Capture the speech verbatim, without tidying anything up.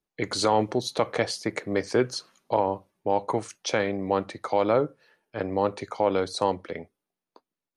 Example stochastic methods are Markov chain Monte Carlo and Monte Carlo sampling.